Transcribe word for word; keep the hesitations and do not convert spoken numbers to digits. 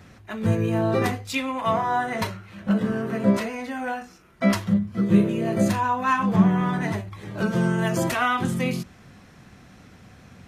And maybe I'll let you on it, a little bit dangerous. But baby, that's how I want it, a little less conversation.